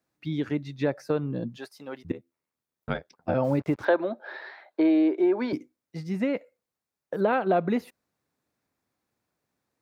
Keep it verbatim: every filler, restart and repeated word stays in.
puis Reggie Jackson, Justin Holiday, ouais. euh, ont été très bons. Et, et oui, je disais, là, la blessure